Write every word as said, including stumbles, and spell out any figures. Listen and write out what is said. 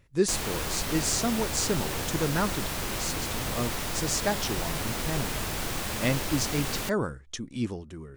This force is somewhat similar to the mounted police system of Saskatchewan in Canada, and is a terror to evildoers.